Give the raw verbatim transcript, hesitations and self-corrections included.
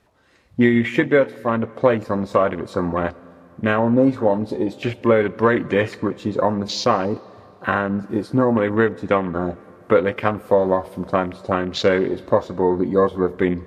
You should be able to find a plate on the side of it somewhere. Now on these ones it's just below the brake disc, which is on the side, and it's normally riveted on there, but they can fall off from time to time, so it's possible that yours will have been